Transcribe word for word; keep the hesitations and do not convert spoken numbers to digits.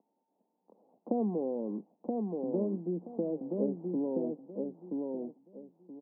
Come on, come on, don't be fast, don't be slow, slow.